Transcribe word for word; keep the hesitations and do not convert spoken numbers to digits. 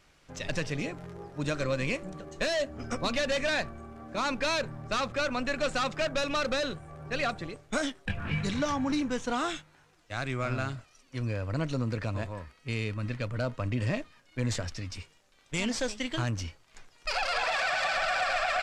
अच्छा चलिए पूजा करवा देंगे। ए, वहाँ क्या देख रहा है? काम कर, साफ कर, मंदिर को साफ कर, बेल मार बेल। चलिए आप चलिए। எல்லா மொழியும் பேசுறா யார் இவாளா? இவங்க வடநாட்டுல இருந்து வந்திருக்காங்க। ये मंदिर का बड़ा पंडित है वेणु शास्त्री जी। वेणु शास्त्री का? हाँ जी।